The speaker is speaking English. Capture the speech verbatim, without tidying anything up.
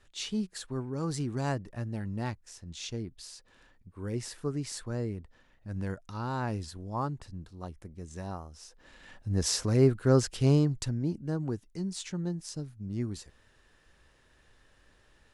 cheeks were rosy red, and their necks and shapes gracefully swayed, and their eyes wantoned like the gazelle's. And the slave girls came to meet them with instruments of music.